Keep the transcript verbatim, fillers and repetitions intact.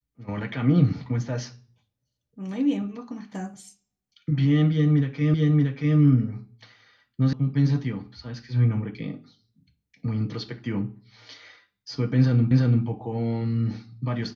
Hola Cami, ¿cómo estás? Muy bien, ¿vos cómo estás? Bien, bien, mira que, bien, mira que, mm, no sé, un pensativo, sabes que soy un hombre que muy introspectivo. Estuve pensando, pensando un poco mm, varios